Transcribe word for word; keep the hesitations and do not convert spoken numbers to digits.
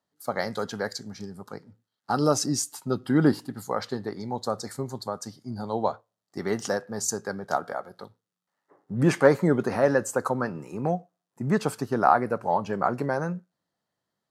Verein Deutsche Werkzeugmaschinenfabriken. Anlass ist natürlich die bevorstehende E M O zwanzig fünfundzwanzig in Hannover, die Weltleitmesse der Metallbearbeitung. Wir sprechen über die Highlights der kommenden E M O, die wirtschaftliche Lage der Branche im Allgemeinen,